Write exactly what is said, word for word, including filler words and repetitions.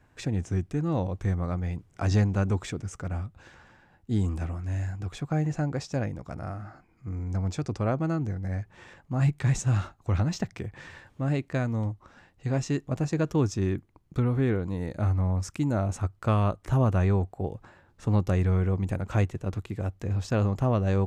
読書についてのテーマがメイン、アジェンダ読書ですからいいんだろうね。読書会に参加したらいいのかな。うん、でもちょっとトラウマなんだよね。毎回さ、これ話したっけ？毎回あの東私が当時プロフィールにあの好きな作家田和田陽子その他いろいろみたいな書いてた時があって、そしたらその田和田陽